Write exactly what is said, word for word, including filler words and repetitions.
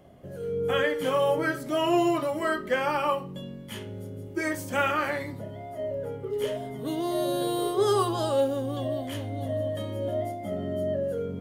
I know it's gonna work out this time. Ooh.